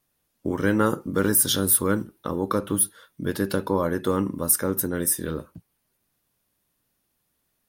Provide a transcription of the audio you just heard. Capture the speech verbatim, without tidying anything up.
Hurrena berriz esan zuen abokatuz betetako aretoan bazkaltzen ari zirela.